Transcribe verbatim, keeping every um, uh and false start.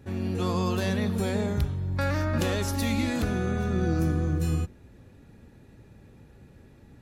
Anywhere next to you.